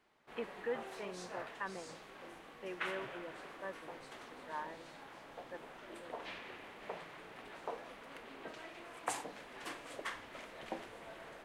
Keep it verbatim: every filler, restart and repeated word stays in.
If good things are coming, they will be a pleasant surprise.